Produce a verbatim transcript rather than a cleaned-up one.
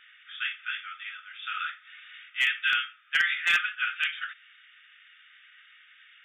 Same thing on the other side. And um, there you have it. Uh, thanks for